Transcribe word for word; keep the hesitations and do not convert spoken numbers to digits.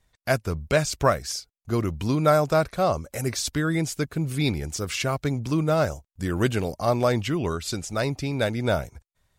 at the best price. Go to Blue Nile dot com and experience the convenience of shopping Blue Nile, the original online jeweler since nineteen ninety-nine.